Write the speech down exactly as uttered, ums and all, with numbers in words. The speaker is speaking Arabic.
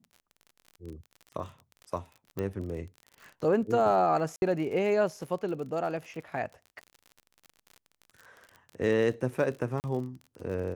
إمم، صح، صح، مِيّة في المِيّة. طَب أنت وأنت على السيرة دي، إيه هي الصفات اللي بتدوّر عليها في شريك حياتك؟ آآ التف التفهُّم آآ